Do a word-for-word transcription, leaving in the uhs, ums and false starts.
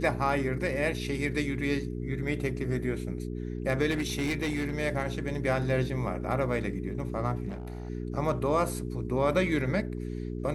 hayırdı eğer şehirde yürüye, yürümeyi teklif ediyorsunuz. Yani böyle bir şehirde yürümeye karşı benim bir alerjim vardı. Arabayla gidiyordum falan filan. Ama doğa, doğada yürümek